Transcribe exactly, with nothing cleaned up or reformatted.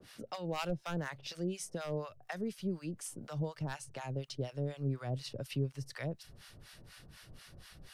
a lot of fun, actually. So every few weeks, the whole cast gathered together and we read a few of the scripts.